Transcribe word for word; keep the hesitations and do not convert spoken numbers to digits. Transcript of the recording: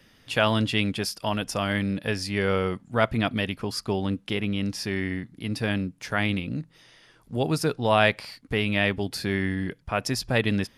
challenging just on its own as you're wrapping up medical school and getting into intern training. What was it like being able to participate in this